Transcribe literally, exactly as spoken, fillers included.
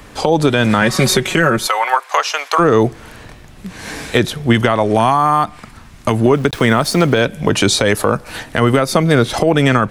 holds it in nice and secure. So when we're pushing through, it's we've got a lot of wood between us and the bit, which is safer, and we've got something that's holding in our